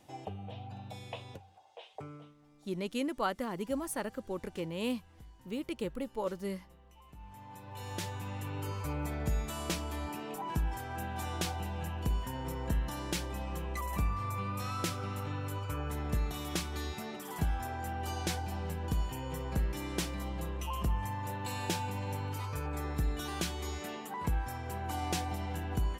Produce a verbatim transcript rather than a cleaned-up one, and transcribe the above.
இன்னைக்குன்னு பார்த்து அதிகமா சரக்கு போட்டிருக்கேனே, வீட்டுக்கு எப்படி போறது?